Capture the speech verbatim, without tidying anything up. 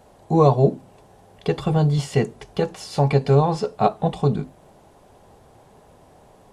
Hoarau, quatre-vingt-dix-sept, quatre cent quatorze à Entre-Deux